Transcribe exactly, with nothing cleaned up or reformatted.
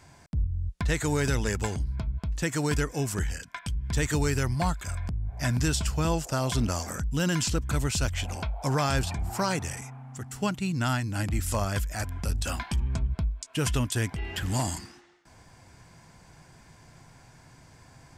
Take away their label, take away their overhead, take away their markup, and this twelve thousand dollar linen slipcover sectional arrives Friday for twenty-nine ninety-five at the dump. Just don't take too long.